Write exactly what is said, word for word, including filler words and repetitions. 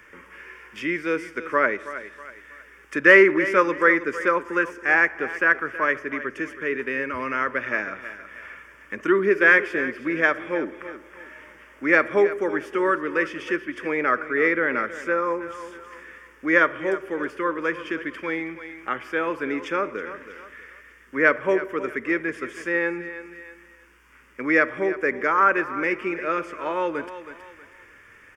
Jesus the Christ. Today we celebrate the selfless act of sacrifice that he participated in on our behalf. And through his actions, we have hope. We have hope for restored relationships between our Creator and ourselves. We have hope for restored relationships between ourselves and each other. We have hope for the forgiveness of sin. And we have hope that God is making us all into